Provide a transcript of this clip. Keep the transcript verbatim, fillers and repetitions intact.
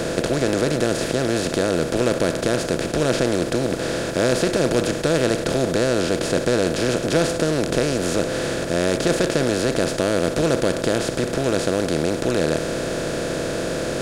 trouver un nouvel identifiant musical pour le podcast puis pour la chaîne YouTube. Euh, c'est un producteur électro-belge qui s'appelle Justin Case, euh, qui a fait la musique à cette heure pour le podcast puis pour le salon de gaming, pour les...